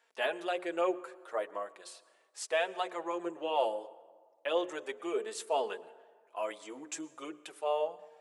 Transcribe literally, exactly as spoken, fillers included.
Stand like an oak, cried Marcus. Stand like a Roman wall. Eldred the Good is fallen. Are you too good to fall?